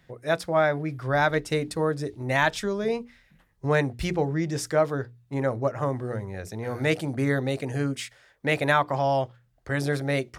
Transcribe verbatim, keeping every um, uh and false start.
That's why we gravitate towards it naturally when people rediscover, you know, what home brewing is. And, you know, making beer, making hooch, making alcohol. Prisoners make